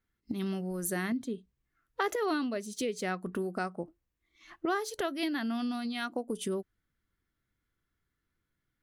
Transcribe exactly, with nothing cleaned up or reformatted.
Ne mubuuza nti, ate Wambwa kiki ekyakutuukako? Lwaki togenda n'onoonyaako ku kyo?